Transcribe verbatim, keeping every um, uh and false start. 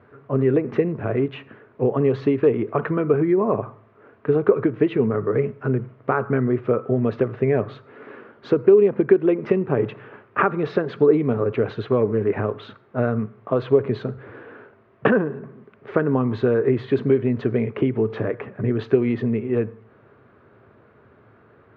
on your LinkedIn page or on your C V, I can remember who you are, because I've got a good visual memory and a bad memory for almost everything else. So building up a good LinkedIn page, having a sensible email address as well really helps. Um, I was working some, a friend of mine was, uh, he's just moving into being a keyboard tech, and he was still using the, uh,